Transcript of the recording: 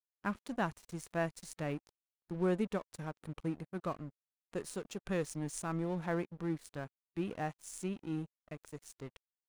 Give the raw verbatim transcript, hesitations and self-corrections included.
After that, it is fair to state, the worthy doctor had completely forgotten that such a person as Samuel Herrick Brewster, B S C E, existed.